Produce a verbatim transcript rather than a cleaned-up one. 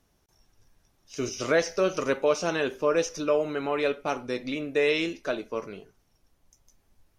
Sus restos reposan en el Forest Lawn Memorial Park de Glendale, California.